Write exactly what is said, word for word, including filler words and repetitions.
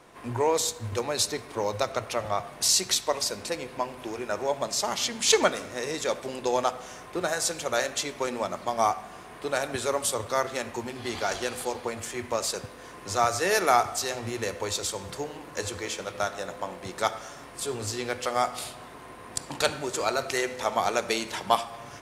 gross domestic product katranga six percent lengi mang turin a ruam man sa shim shimani he jo pung dona tuna han central line three point one manga tuna han Mizoram sarkar hian kumin bi ka hian four point three percent zazela cheng li le poisa somthum education atan hian pang bi ka chung jinga tanga kan mu chu ala tlem thama ala bei thama